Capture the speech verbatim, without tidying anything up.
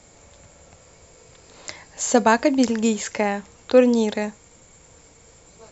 собака бельгийская турниры